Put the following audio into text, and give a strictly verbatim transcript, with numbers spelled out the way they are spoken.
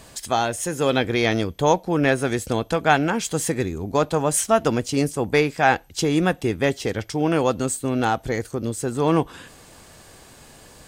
Sezona grijanja u toku, nezavisno od toga na što se griju. Gotovo sva domaćinstva u B i H će imati veće račune u odnosu na prethodnu sezonu,